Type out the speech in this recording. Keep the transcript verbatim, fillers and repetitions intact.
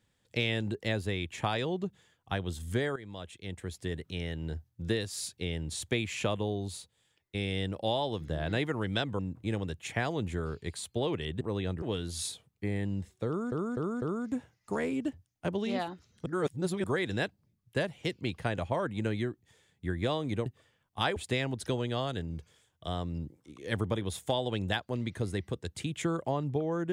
And as a child, I was very much interested in this, in space shuttles, in all of that. And I even remember, you know, when the Challenger exploded, really under was in third, third grade, I believe. Yeah. This was great, and that that hit me kind of hard. You know, you're you're young, you don't I understand what's going on, and um, everybody was following that one because they put the teacher on board.